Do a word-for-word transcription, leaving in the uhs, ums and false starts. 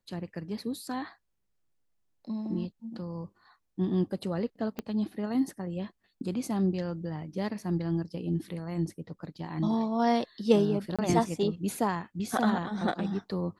cari kerja susah hmm. gitu. Mm-mm, kecuali kalau kitanya freelance kali ya. Jadi sambil belajar sambil ngerjain freelance gitu kerjaan. Oh iya iya uh, freelance bisa gitu. Sih. Bisa, bisa kalau kayak gitu.